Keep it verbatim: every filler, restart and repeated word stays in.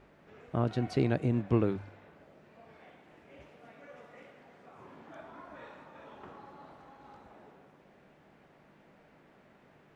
Argentina in blue.